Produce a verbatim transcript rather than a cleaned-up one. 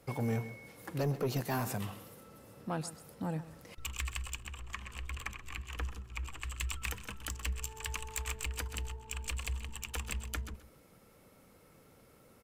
νοσοκομείο. Δεν υπήρχε κανένα θέμα. Μάλιστα. Ωραία.